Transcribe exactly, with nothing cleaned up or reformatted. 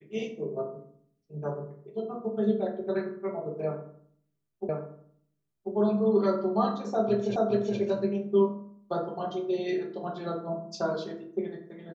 থেকেই করবো আপনি চিন্তা করবেন, এই জন্য খুব বেশি প্র্যাকটিক্যালের উপরে নজর দেওয়া উপরন্তু তোমার যে সাবজেক্ট সাবজেক্ট সেটাতে কিন্তু বা তোমার যদি তোমার যেরকম ইচ্ছা সেদিক থেকে দেখতে গেলে